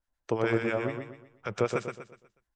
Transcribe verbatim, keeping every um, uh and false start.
طبيعي أوي. انت مثلا